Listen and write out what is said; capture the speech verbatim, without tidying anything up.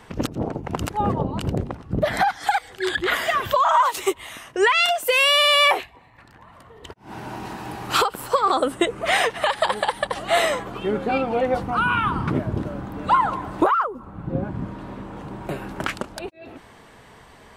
Faen! Lazy! Hva faen? Can you tell the way here from? Wow!